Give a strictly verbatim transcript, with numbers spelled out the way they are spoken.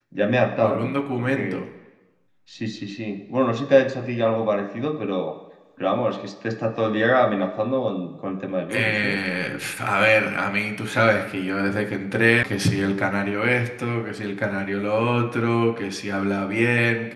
Ya me he Pablo, un hartado. documento. Porque sí, sí, sí. Bueno, no sé si te ha hecho a ti algo parecido, pero, pero vamos, es que este está todo el día amenazando con, con el tema del virus, ¿eh? Eh, a ver, a mí tú sabes que yo desde que entré, que si el canario esto, que si el canario lo otro, que si habla bien.